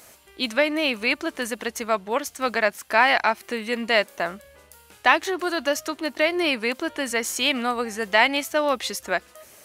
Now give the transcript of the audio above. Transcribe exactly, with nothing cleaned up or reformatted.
и двойные выплаты за противоборство «Городская автовендетта». Также будут доступны тройные выплаты за семь новых заданий сообщества,